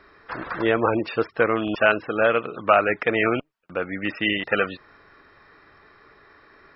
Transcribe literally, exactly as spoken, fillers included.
የማንቸስተሩን ቻንስለር ባለቅኔውን በቢቢሲ ቴሌቪዥን